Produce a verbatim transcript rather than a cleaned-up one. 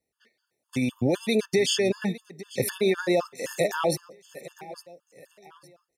the waiting edition. If anybody else has